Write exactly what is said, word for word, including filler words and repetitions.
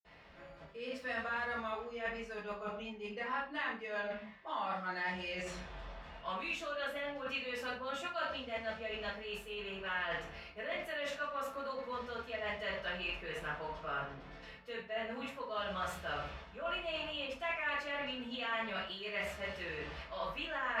Étven várom a új epizódokat mindig, de hát nem jön, marha nehéz. A műsor az elmúlt időszakban sokat mindennapjainak részévé vált. Rendszeres kapaszkodópontot jelentett a hétköznapokban. Többen úgy fogalmaztak, Joli néni és Takács Ervin hiánya érezhető. A világ